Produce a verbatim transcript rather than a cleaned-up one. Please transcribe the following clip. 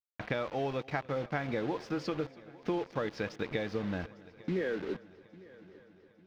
or the Capo Pango? What's the sort of thought process that goes on there? Yeah,